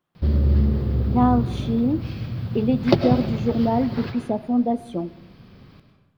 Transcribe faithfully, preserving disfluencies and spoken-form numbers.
Caohshing est l'éditeur du journal depuis sa fondation.